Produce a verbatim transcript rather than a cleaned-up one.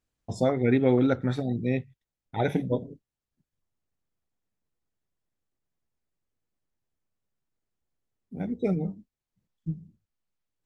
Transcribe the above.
اسعار غريبه، ويقول لك مثلا ايه، عارف الب... يعني مثلا